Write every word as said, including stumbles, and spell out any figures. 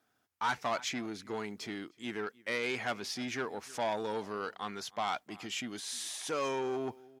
I thought she was going to either A, have a seizure or fall over on the spot because she was so